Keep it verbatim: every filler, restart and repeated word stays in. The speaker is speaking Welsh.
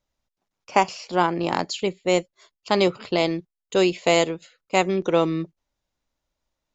Cellraniad, Ruffydd Llanuwchllyn, Dwyffurf, Cefn Grwm.